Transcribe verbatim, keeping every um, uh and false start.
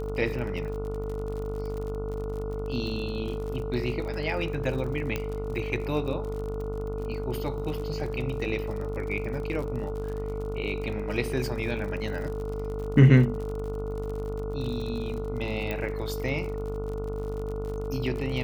tres de la mañana. Y, y pues dije, bueno, ya voy a intentar dormirme. Dejé todo y justo, justo saqué mi teléfono porque dije, no quiero como eh, que me moleste el sonido en la mañana, ¿no? Uh-huh. Y me recosté y yo tenía